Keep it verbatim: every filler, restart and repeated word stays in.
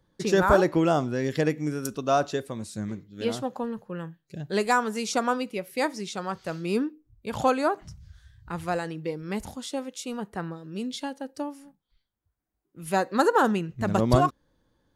שפע לכולם, זה חלק מזה, זה תודעת שפע מסוימת. יש מקום לכולם. לגמרי, זה יישמע מתייפייף, זה יישמע תמים, יכול להיות, אבל אני באמת חושבת שאם אתה מאמין שאתה טוב, ומה זה מאמין? אתה בטוח